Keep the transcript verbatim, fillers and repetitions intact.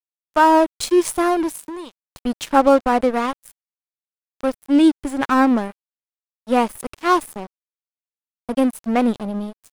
far too sound asleep to be troubled by the rats, for sleep is an armor, yes, a castle, against many enemies.